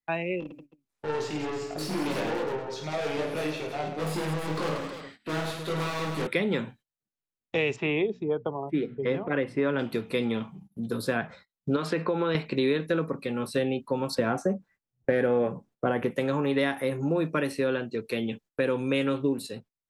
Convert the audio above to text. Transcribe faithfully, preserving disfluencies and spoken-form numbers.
a él. Sí, es así, mira, es una bebida tradicional. No, sí, es muy corto. ¿Tú has tomado antioqueño? Eh, sí, sí, he tomado sí, antioqueño. Es parecido al antioqueño. O sea, no sé cómo describírtelo porque no sé ni cómo se hace, pero para que tengas una idea, es muy parecido al antioqueño, pero menos dulce.